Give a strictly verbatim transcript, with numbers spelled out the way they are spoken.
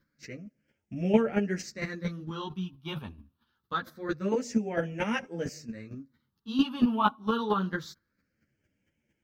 more understanding will be given. But for those who are not listening, even what little understanding